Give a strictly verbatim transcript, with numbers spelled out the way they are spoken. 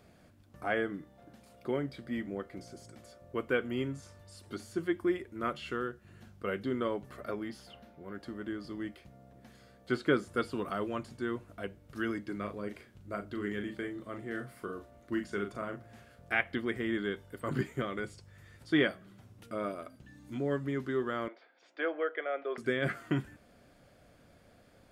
I am going to be more consistent. What that means specifically, not sure, but I do know at least one or two videos a week. Just because that's what I want to do. I really did not like not doing anything on here for weeks at a time. Actively hated it, if I'm being honest. So yeah, uh, more of me will be around. Still working on those damn